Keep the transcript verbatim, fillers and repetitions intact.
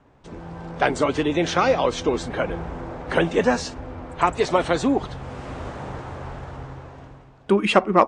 Dann solltet ihr den Schrei ausstoßen können. Könnt ihr das? Habt ihr es mal versucht? Du, ich habe überhaupt